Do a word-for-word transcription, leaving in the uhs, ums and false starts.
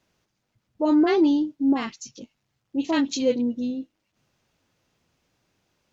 با منی مرتیکه. میفهمی چی داری میگی؟